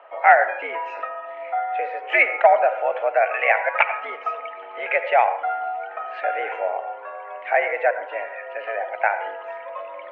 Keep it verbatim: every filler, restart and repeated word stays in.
二弟子，就是最高的佛陀的两个大弟子，一个叫舍利佛，还有一个叫密见人，这是两个大弟子。